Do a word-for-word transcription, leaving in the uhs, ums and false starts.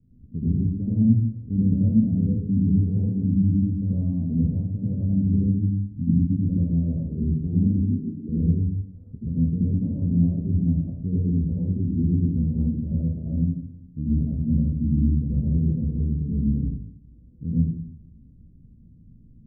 Bewusstsein und dann am besten sofort und unsichtbar eine Fachkraft anbringen, die ist mittlerweile auch elektronisches Display. Und dann stellt man automatisch nach Abstellen des Autos die Regel von Raumzeit ein, und dann hat man die eine halbe oder volle Stunde. Und